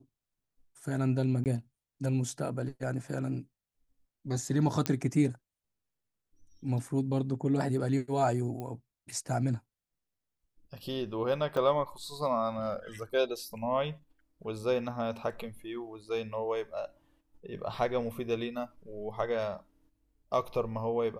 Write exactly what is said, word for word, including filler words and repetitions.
فعلا ده المجال، ده المستقبل يعني فعلا. بس ليه مخاطر كتيرة. المفروض برضو كل واحد يبقى ليه وعي ويستعملها. اكيد. وهنا كلامك خصوصا عن الذكاء الاصطناعي وازاي ان احنا نتحكم فيه وازاي ان هو يبقى يبقى حاجة مفيدة لينا وحاجة اكتر ما هو يبقى